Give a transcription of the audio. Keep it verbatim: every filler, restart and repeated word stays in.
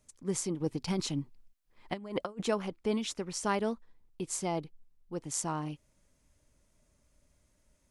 listened with attention, and when Ojo had finished the recital, it said, with a sigh,